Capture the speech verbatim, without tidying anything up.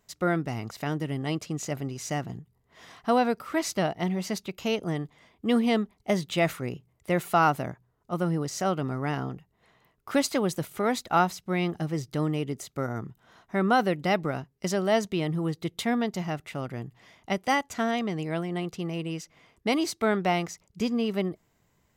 sperm banks founded in nineteen seventy-seven. However, Krista and her sister Caitlin knew him as Jeffrey, their father, although he was seldom around. Krista was the first offspring of his donated sperm. Her mother, Deborah, is a lesbian who was determined to have children. At that time, in the early nineteen eighties, many sperm banks didn't even